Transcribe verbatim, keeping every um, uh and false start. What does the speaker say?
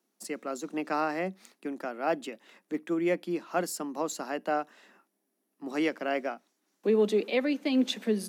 प्लाजुक ने कहा है कि उनका राज्य विक्टोरिया की हर संभव सहायता मुहैया कराएगा। We will do everything to